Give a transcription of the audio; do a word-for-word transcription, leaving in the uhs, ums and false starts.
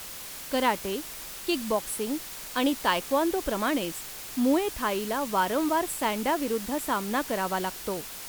Karate, kickboxing आणि तायक्वॉन्दो प्रमाणेच मुए थाईला वारंवार सँडा विरुद्ध सामना करावा लागतो.